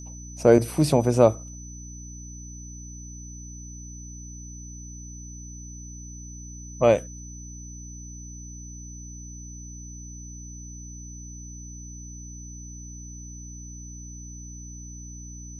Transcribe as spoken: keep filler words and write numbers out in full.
Ça va être fou si on fait ça. Ouais.